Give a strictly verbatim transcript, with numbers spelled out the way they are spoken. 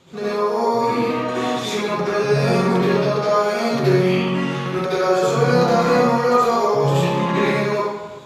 De hoy, si nos perdemos de tanta gente, nuestra soledad.